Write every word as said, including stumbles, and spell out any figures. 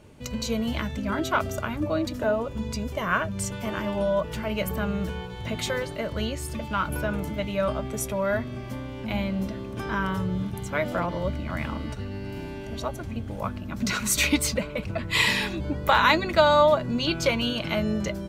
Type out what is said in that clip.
Jenny at the yarn shop. So I am going to go do that, and I will try to get some pictures at least, if not some video of the store. And um, sorry for all the looking around. There's lots of people walking up and down the street today. But I'm gonna go meet Jenny and